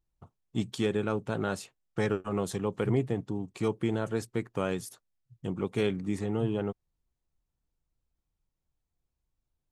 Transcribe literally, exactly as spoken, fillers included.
y quiere la eutanasia, pero no se lo permiten. ¿Tú qué opinas respecto a esto? Por ejemplo, que él dice, no, yo ya no.